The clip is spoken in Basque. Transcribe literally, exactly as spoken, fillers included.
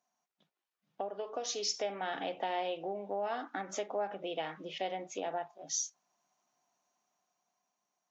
Orduko sistema eta egungoa antzekoak dira, diferentzia batez.